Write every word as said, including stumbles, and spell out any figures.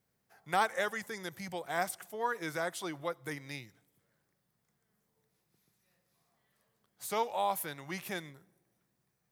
Not everything that people ask for is actually what they need. So often we can